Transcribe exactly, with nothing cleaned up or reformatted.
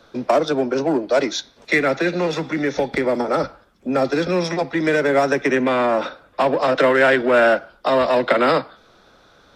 parts de bombers voluntaris. Que nosaltres no és el primer foc que vam anar. Nosaltres no és la primera vegada que anem a, a, a treure aigua al, al canal.